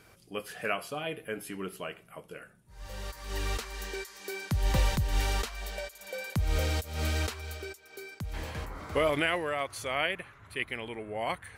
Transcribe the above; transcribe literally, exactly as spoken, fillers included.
let's head outside and see what it's like out there. Well, now we're outside taking a little walk.